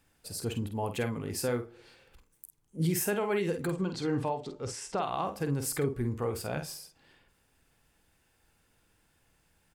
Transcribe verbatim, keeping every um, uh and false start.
discussions more generally. So you said already that governments are involved at the start in the scoping process.